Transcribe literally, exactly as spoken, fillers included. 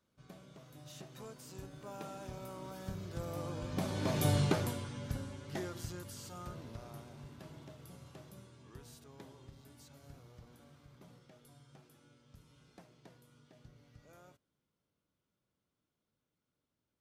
She puts it by her window, gives it sunlight, restores its health.